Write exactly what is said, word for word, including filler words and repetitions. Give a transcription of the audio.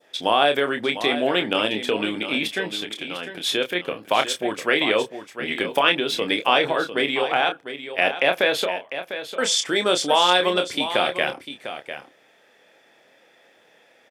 Live every weekday morning, nine until noon Eastern, six to nine Pacific on Fox Sports Radio. And you can find us on the iHeartRadio app at F S R. Or stream us live on the Peacock app.